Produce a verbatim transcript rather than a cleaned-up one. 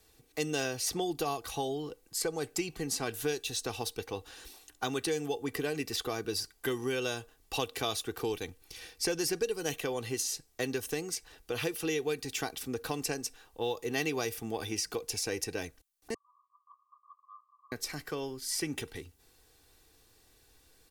in the small dark hole somewhere deep inside Virchester Hospital, and we're doing what we could only describe as guerrilla podcast recording. So there's a bit of an echo on his end of things, but hopefully it won't detract from the content or in any way from what he's got to say today. We're going to tackle syncope.